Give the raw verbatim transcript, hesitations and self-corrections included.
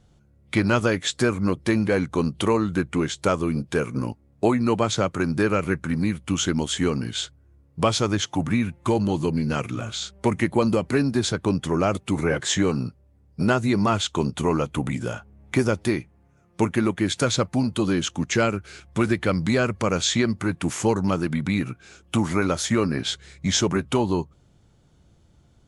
Que nada externo tenga el control de tu estado interno. Hoy no vas a aprender a reprimir tus emociones. Vas a descubrir cómo dominarlas. Porque cuando aprendes a controlar tu reacción, nadie más controla tu vida. Quédate, porque lo que estás a punto de escuchar puede cambiar para siempre tu forma de vivir, tus relaciones y sobre todo,